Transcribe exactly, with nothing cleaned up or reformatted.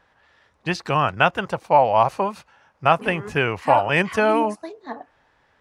Just gone. Nothing to fall off of. Nothing yeah. to fall How, into. How do you explain that?